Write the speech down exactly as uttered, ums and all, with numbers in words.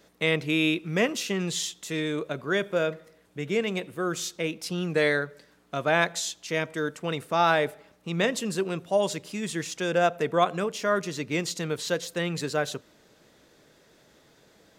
And he mentions to Agrippa, beginning at verse eighteen there of Acts chapter twenty-five, he mentions that when Paul's accusers stood up, they brought no charges against him of such things as I suppose.